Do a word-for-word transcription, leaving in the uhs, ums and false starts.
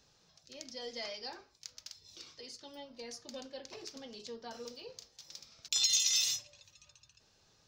ये जल जाएगा। तो इसको मैं गैस को बंद करके इसको मैं नीचे उतार लूँगी।